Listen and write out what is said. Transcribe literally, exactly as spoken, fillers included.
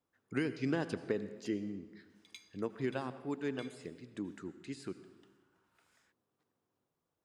เรื่องที่น่าจะเป็นจริงนกพิราบพูดด้วยน้ำเสียงที่ดูถูกที่สุด